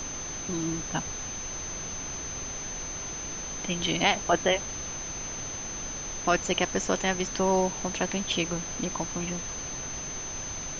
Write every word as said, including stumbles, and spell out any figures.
Hum, tá. Entendi. É, pode ser, pode ser que a pessoa tenha visto o contrato antigo e confundiu.